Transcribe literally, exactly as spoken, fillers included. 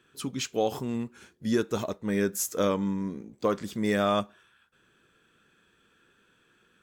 zugesprochen wird. Da hat man jetzt ähm, deutlich mehr